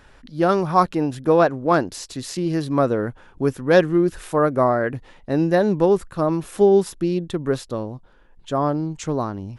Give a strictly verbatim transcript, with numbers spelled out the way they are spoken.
Young Hawkins go at once to see his mother, with Redruth for a guard, and then both come full speed to Bristol. John Trelawney.